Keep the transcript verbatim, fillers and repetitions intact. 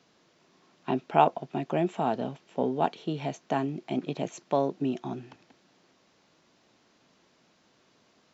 I'm proud of my grandfather for what he has done and it has spurred me on